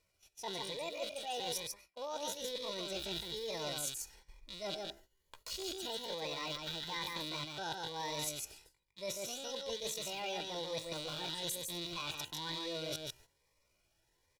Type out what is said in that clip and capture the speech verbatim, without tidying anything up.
some of the derivative traders, all these people in different fields. The key takeaway I, I got from that book was the single biggest variable with the largest impact on your